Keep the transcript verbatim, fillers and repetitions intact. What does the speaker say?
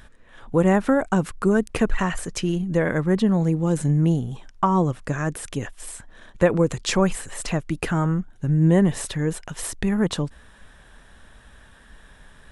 Whatever of good capacity there originally was in me, all of God's gifts that were the choicest have become the ministers of spiritual